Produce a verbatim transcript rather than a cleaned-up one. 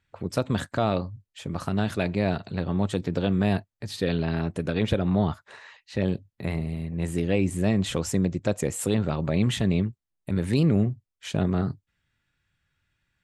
קבוצת מחקר שבחנה איך להגיע לרמות של תדרי מאה, של התדרים של המוח, של אה, נזירי זן שעושים מדיטציה עשרים ו-ארבעים שנים, הם הבינו שמה